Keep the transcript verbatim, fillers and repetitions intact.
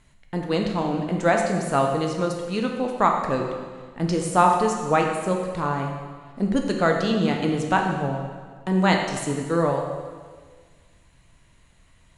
and went home and dressed himself in his most beautiful frock-coat and his softest white silk tie, and put the gardenia in his buttonhole, and went to see the girl.